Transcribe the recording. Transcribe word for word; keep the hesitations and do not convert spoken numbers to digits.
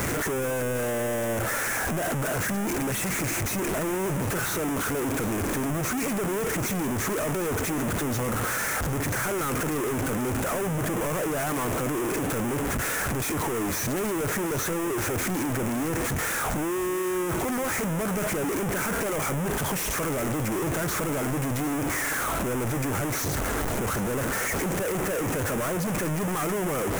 لا بقى في مشاكل كتير قوي بتحصل من خلال الانترنت، وفي ايجابيات كتير وفي قضايا كتير بتظهر بتتحل عن طريق الانترنت او بتبقى راي عام عن طريق الانترنت. ده شيء كويس. زي ما في مساوئ ففي ايجابيات، وكل واحد برضك يعني انت حتى لو حبيت تخش تتفرج على الفيديو، انت عايز تتفرج على الفيديو ديني ولا فيديو هلس، واخد بالك؟ انت انت انت طب عايز انت تجيب معلومه